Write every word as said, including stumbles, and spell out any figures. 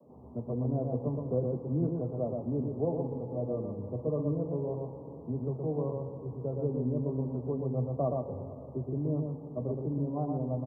напоминает о том, что этот мир как раз, мир Богом сотворенный, в котором не было никакого искажения, не было никакого недостатка. Если мы обратим внимание на